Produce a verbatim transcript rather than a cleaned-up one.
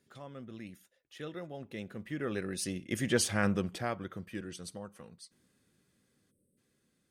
Common belief, children won't gain computer literacy if you just hand them tablet computers and smartphones.